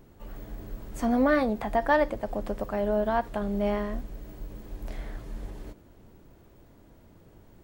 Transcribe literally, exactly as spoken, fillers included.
その前に叩かれてたこととかいろいろあったんで、